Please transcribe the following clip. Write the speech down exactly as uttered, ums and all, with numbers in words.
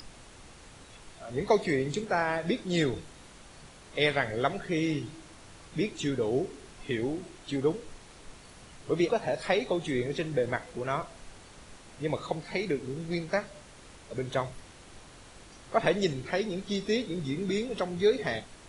Những câu chuyện chúng ta biết nhiều, e rằng lắm khi biết chưa đủ, hiểu chưa đúng. Bởi vì có thể thấy câu chuyện ở trên bề mặt của nó, nhưng mà không thấy được những nguyên tắc ở bên trong. Có thể nhìn thấy những chi tiết, những diễn biến ở trong giới hạn,